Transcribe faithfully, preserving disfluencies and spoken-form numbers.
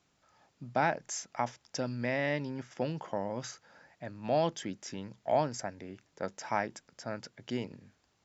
but after many phone calls and more tweeting on Sunday the tide turned again